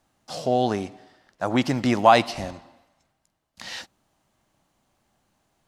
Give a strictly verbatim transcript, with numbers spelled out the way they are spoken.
holy, that we can be like him.